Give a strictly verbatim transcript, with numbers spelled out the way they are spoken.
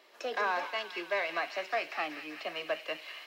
Take uh, thank you very much. That's very kind of you, Timmy, but uh,